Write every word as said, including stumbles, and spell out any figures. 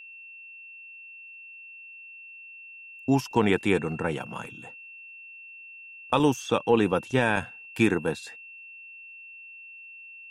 Uskon ja tiedon rajamaille. Alussa olivat jää, kirves